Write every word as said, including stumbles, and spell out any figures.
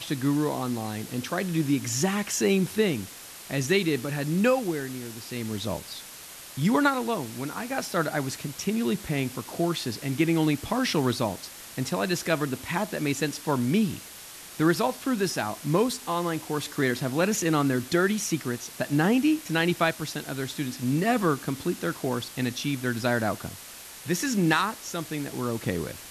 a guru online and tried to do the exact same thing as they did, but had nowhere near the same results. You are not alone. When I got started, I was continually paying for courses and getting only partial results until I discovered the path that made sense for me. The results prove this out. Most online course creators have let us in on their dirty secrets that ninety to ninety-five percent of their students never complete their course and achieve their desired outcome. This is not something that we're okay with.